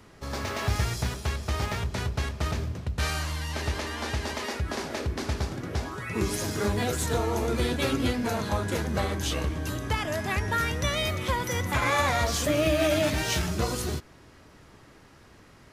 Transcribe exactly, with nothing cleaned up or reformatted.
Who's the girl next door living in the haunted mansion? Better learn my name, cause it's Ashley. She knows the